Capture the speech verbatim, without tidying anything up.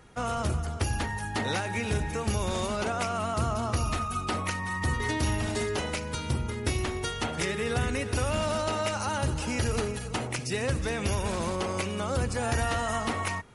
লাগিল তোমরা ফেরিলানি তো আখিরু যেবে মো নজরা